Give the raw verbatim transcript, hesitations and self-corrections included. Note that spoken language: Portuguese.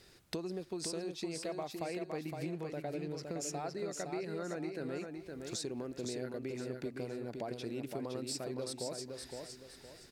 Todas as minhas posições eu tinha que abafar ele para ele vir voltar cada vez mais cansado e eu acabei errando ali também. O ser humano também, eu acabei errando, pegando ali na parte ali, ele foi malandro, saiu das costas.